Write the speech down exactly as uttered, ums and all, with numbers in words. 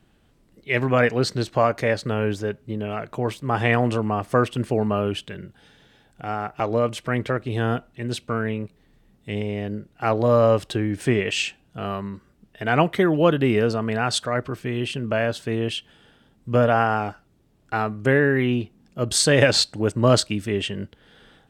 everybody that listens to this podcast knows that, you know, of course, my hounds are my first and foremost, and uh, I love to spring turkey hunt in the spring, and I love to fish. Um, and I don't care what it is. I mean, I striper fish and bass fish, but I, I'm very obsessed with muskie fishing.